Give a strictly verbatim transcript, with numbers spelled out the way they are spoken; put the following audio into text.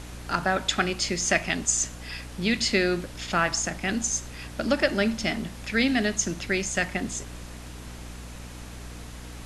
about twenty-two seconds. YouTube, five seconds. But look at LinkedIn, three minutes and three seconds.